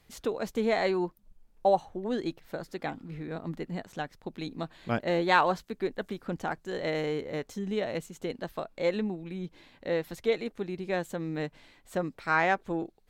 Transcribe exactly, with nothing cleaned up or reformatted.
historisk. Det her er jo overhovedet ikke første gang, vi hører om den her slags problemer. Uh, jeg er også begyndt at blive kontaktet af, af tidligere assistenter for alle mulige uh, forskellige politikere, som, uh, som peger på